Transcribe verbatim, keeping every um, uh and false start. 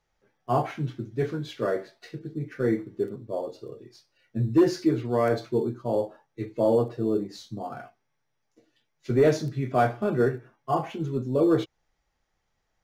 Options with different strikes typically trade with different volatilities, and this gives rise to what we call a volatility smile. For the S and P five hundred, options with lower